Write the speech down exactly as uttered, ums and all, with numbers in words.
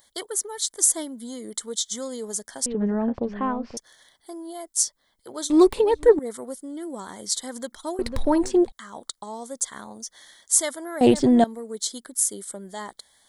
It was much the same view to which Julia was accustomed in her uncle's house, and yet it was looking at the river with new eyes to have the poet pointing out all the towns, seven or eight in number, which he could see from that